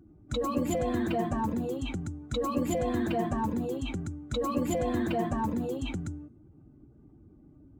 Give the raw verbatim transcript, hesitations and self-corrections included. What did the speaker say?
Do you think about me? Do you think about me? Do you think about me?